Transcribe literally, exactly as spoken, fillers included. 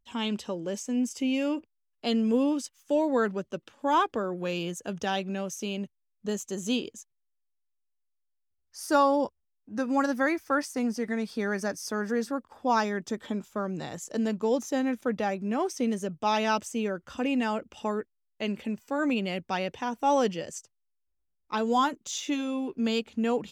time to listens to you and moves forward with the proper ways of diagnosing this disease. So the one of the very first things you're going to hear is that surgery is required to confirm this. And the gold standard for diagnosing is a biopsy or cutting out part and confirming it by a pathologist. I want to make note